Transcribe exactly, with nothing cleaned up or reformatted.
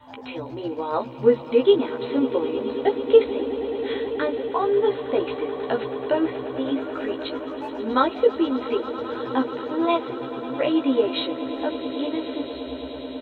Till meanwhile was digging out some volumes of Gissing, and on the faces of both these creatures might have been seen a pleasant radiation of innocence.